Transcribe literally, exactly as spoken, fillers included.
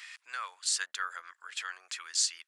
No, said Durham, returning to his seat.